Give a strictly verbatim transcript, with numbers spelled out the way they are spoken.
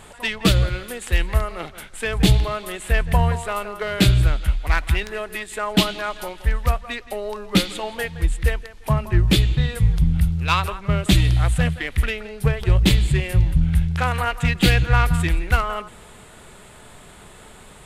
The world, me say man, say woman, me say boys and girls. When I tell you this, I wanna come fi rock the whole world. So make me step on the rhythm. Lord of mercy, I say fi fling where you is him. Cannot dreadlocks him not.